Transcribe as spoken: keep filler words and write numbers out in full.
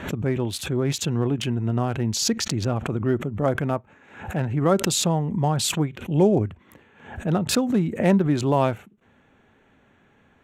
the Beatles to Eastern Religion in the nineteen sixties after the group had broken up, and he wrote the song My Sweet Lord. And until the end of his life,